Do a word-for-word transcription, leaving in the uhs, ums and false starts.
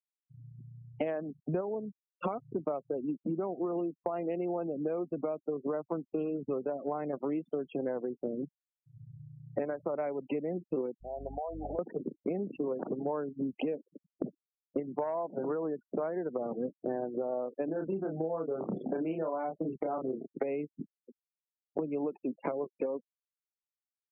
And no one talks about that. You, you don't really find anyone that knows about those references or that line of research and everything. And I thought I would get into it. And the more you look into it, the more you get involved and really excited about it. And uh, and there's even more. There's amino acids found in space when you look through telescopes.